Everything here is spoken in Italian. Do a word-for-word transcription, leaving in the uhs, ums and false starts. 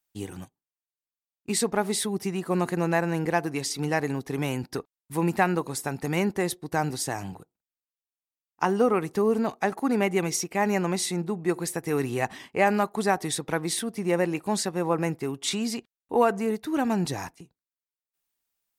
I sopravvissuti dicono che non erano in grado di assimilare il nutrimento, vomitando costantemente e sputando sangue. Al loro ritorno, alcuni media messicani hanno messo in dubbio questa teoria e hanno accusato i sopravvissuti di averli consapevolmente uccisi o addirittura mangiati.